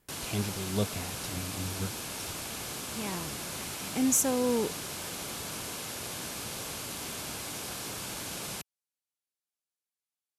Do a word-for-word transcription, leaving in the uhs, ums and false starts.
tangibly look at and, and work with. Yeah. And so